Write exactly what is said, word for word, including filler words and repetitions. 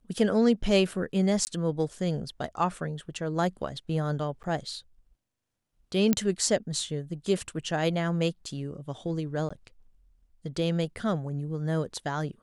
We can only pay for inestimable things by offerings which are likewise beyond all price. Deign to accept, monsieur, the gift which I now make to you of a holy relic. The day may come when you will know its value.